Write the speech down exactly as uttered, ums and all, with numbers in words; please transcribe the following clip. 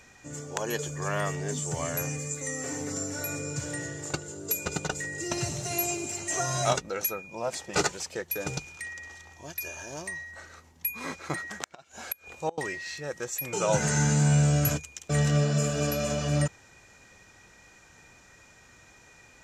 Why do you have to ground this wire? Oh, there's the left speaker just kicked in. What the hell? Holy shit, this thing's all...